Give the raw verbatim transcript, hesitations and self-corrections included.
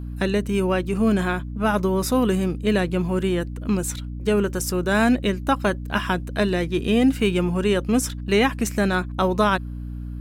التي يواجهونها بعد وصولهم إلى جمهورية مصر. جولة السودان التقت أحد اللاجئين في جمهورية مصر ليعكس لنا أوضاع